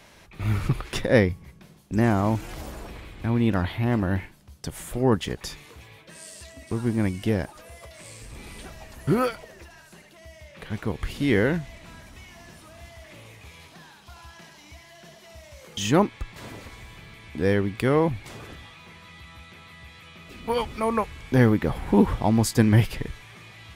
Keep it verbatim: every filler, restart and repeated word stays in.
Okay. Now, now we need our hammer to forge it. What are we gonna get? Gotta go up here. Jump. There we go. Whoa, no, no. There we go. Whew, almost didn't make it.